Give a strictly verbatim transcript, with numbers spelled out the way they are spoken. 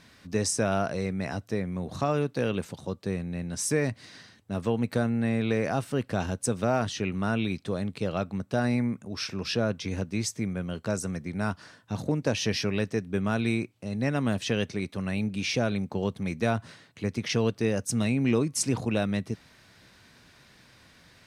אודסה מעט מאוחר יותר, לפחות ננסה. נעבור מכאן לאפריקה. הצבא של מאלי טוען כי הרג מאתיים ושלושה ג'יהדיסטים במרכז המדינה. החונטה ששולטת במאלי איננה מאפשרת לעיתונאים גישה למקורות מידע. כלי תקשורת עצמאיים לא הצליחו לאמת את